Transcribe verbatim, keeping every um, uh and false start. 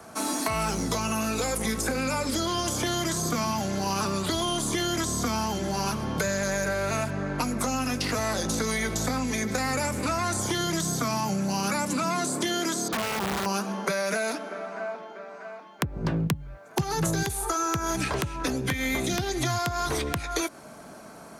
I'm gonna love you till I lose you to someone, lose you to someone better. I'm gonna try till you tell me that I've lost you to someone, I've lost you to someone better. What's the fun in being young? If